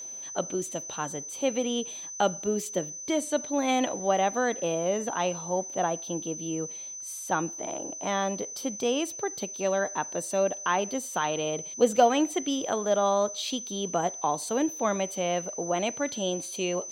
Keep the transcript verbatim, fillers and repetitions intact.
a boost of positivity, a boost of discipline, whatever it is, I hope that I can give you something. And today's particular episode, I decided was going to be a little cheeky, but also informative when it pertains to